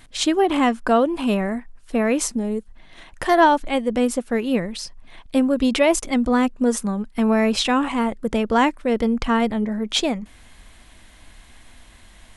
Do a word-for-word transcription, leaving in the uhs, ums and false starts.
She would have golden hair, very smooth, cut off at the base of her ears, and would be dressed in black muslin and wear a straw hat with a black ribbon tied under her chin.